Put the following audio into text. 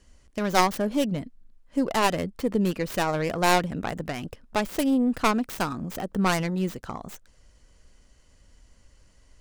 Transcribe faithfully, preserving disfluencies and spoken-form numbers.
There was also Hignett, who added to the meager salary allowed him by the bank by singing comic songs at the minor music halls.